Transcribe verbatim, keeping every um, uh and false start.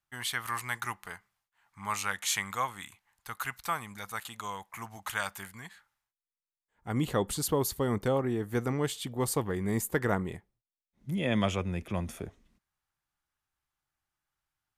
się w różne grupy. Może księgowi to kryptonim dla takiego klubu kreatywnych? A Michał przysłał swoją teorię w wiadomości głosowej na Instagramie. Nie ma żadnej klątwy.